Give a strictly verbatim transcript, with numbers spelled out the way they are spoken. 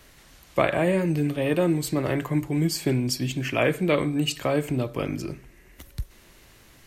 Bei eiernden Rädern muss man einen Kompromiss finden zwischen schleifender und nicht greifender Bremse.